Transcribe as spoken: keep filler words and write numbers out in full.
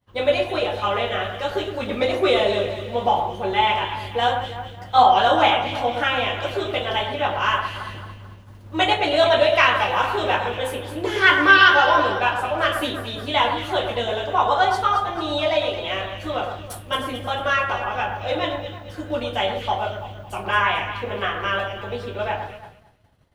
ยังไม่ได้คุยกับเขาเลยนะก็คือกูยังไม่ได้คุยอะไรเลยมาบอกคนแรกอะแล้วอ๋อแล้วแหวนที่เขาให้อะก็คือเป็นอะไรที่แบบว่าไม่ได้เป็นเรื่องมาด้วยกันแต่ว่าคือแบบมันเป็นสิ่งที่นานมากแล้วว่าเหมือนแบบสักประมาณสี่ปีที่แล้วที่เคยไปเดินแล้วก็บอกว่าเออชอบอันนี้อะไรอย่างเงี้ยคือแบบมันซิมเปิลมากแต่ว่าแบบเอ้ยมันคือกูดีใจที่เขาแบบจำได้อะคือมันนานมากแล้วกูก็ไม่คิดว่าแบบ